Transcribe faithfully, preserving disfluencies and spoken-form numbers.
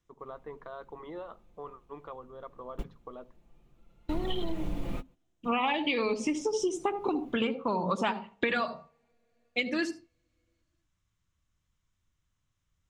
chocolate en cada comida o nunca volver a probar el chocolate. Rayos, eso sí está complejo. O sea, pero entonces